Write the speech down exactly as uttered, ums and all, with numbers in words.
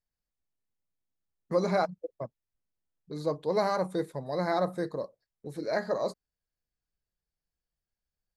ولا هيعرف يفهم. بالظبط، ولا هيعرف يفهم ولا هيعرف يقرأ. وفي الآخر